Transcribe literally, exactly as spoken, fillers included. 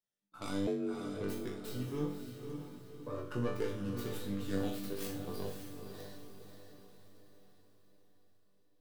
eine Perspektive, oder können wir gleich mit dem Text hier aufsetzen, pass auf.